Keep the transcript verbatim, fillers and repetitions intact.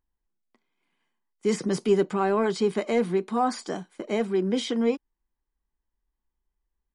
This must be the priority for every pastor, for every missionary,